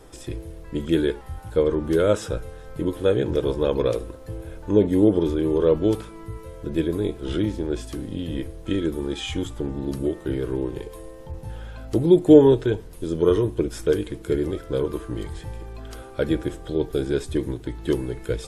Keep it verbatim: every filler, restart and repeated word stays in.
Мигеля Каврубиаса необыкновенно разнообразна. Многие образы его работ наделены жизненностью и переданы с чувством глубокой иронии. В углу комнаты изображен представитель коренных народов Мексики, одетый в плотно застегнутый темный костюм.